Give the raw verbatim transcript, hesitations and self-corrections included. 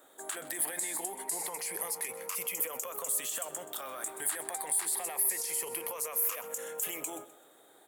Club des vrais négros, longtemps que je suis inscrit. Si tu ne viens pas quand c'est charbon, travail. Ne viens pas quand ce sera la fête, je suis sur deux trois affaires. Flingo.